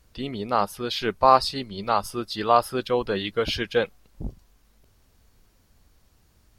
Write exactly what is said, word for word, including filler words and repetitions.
迪米纳斯是巴西米纳斯吉拉斯州的一个市镇。